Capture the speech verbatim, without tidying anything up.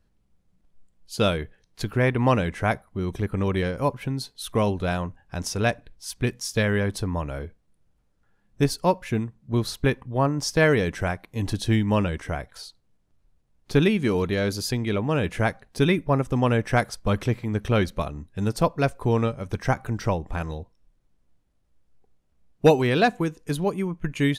So, to create a mono track, we will click on Audio Options, scroll down and select Split Stereo to Mono. This option will split one stereo track into two mono tracks. To leave your audio as a singular mono track, delete one of the mono tracks by clicking the Close button in the top left corner of the track control panel. What we are left with is what you would produce